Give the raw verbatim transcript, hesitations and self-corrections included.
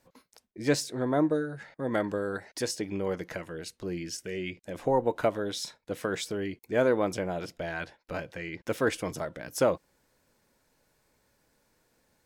Just remember, remember, just ignore the covers, please. They have horrible covers, the first three. The other ones are not as bad, but they the first ones are bad. So,